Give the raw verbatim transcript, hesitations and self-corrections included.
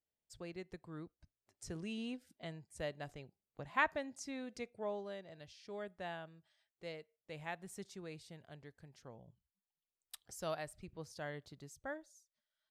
persuaded the group to leave and said nothing would happen to Dick Rowland and assured them that they had the situation under control. So as people started to disperse,